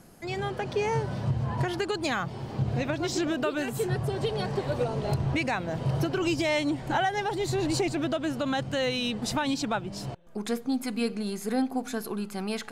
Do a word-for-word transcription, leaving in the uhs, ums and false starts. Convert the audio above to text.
Nie no, takie każdego dnia. Najważniejsze, żeby dobiec... Biegacie na co dzień, jak to wygląda? Biegamy. Co drugi dzień, ale najważniejsze, że dzisiaj, żeby dobiec do mety i fajnie się bawić. Uczestnicy biegli z rynku przez ulicę Mieszka